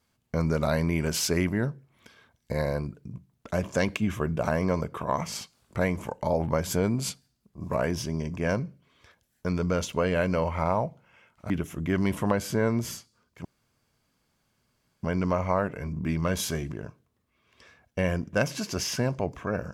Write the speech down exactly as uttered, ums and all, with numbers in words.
and that I need a Savior. And I thank you for dying on the cross, paying for all of my sins, rising again in the best way I know how. I need you to forgive me for my sins, come into my heart, and be my Savior. And that's just a sample prayer.